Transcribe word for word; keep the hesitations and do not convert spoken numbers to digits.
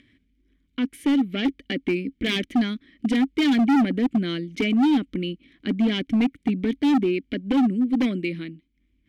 ਅਕਸਰ ਵਰਤ ਅਤੇ ਪ੍ਰਾਰਥਨਾ ਜਾਂ ਧਿਆਨ ਦੀ ਮਦਦ ਨਾਲ ਜੈਨੀ ਆਪਣੀ ਅਧਿਆਤਮਿਕ ਤੀਬਰਤਾ ਦੇ ਪੱਧਰ ਨੂੰ ਵਧਾਉਂਦੇ ਹਨ।